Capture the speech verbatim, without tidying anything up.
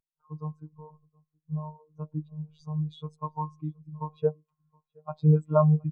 Chodzący po no, zatyczeniu już są mistrzostwa Polski w kickboksie. A czym jest dla mnie